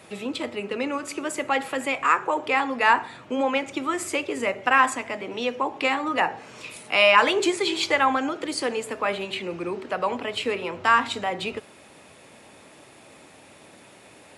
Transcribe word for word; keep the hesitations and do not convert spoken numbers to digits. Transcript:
vinte a trinta minutos, que você pode fazer a qualquer lugar, um momento que você quiser, praça, academia, qualquer lugar. É, além disso, a gente terá uma nutricionista com a gente no grupo, tá bom? Pra te orientar, te dar dicas.